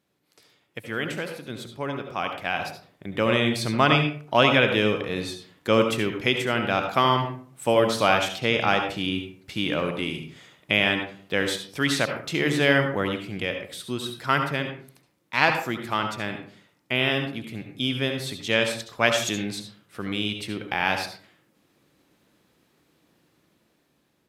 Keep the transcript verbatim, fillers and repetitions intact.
If you're interested in supporting the podcast and donating some money, all you got to do is go to patreon.com forward slash KIPPOD. And there's three separate tiers there where you can get exclusive content, ad-free content, and you can even suggest questions for me to ask